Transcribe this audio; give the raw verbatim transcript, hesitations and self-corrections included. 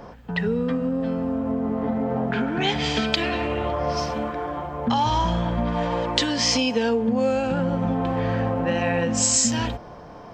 Two drifters off to see the world. There's such